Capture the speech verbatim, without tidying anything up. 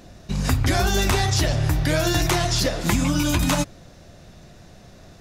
Girl, look at ya, girl, look at ya. You look like